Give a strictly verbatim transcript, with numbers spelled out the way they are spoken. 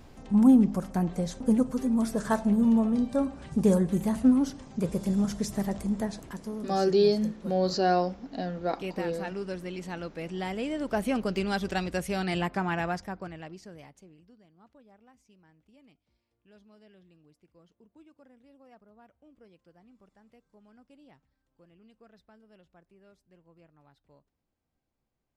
muy importantes, que no podemos dejar ni un momento de olvidarnos de que tenemos que estar atentas a todo. Maldin, Moselle and Rockville. ¿Qué tal? Saludos de Lisa López. La Ley de Educación continúa su tramitación en la Cámara Vasca con el aviso de H. Bildu de no apoyarla si mantiene los modelos lingüísticos. Urkullu corre el riesgo de aprobar un proyecto tan importante como no quería, con el único respaldo de los partidos del gobierno vasco.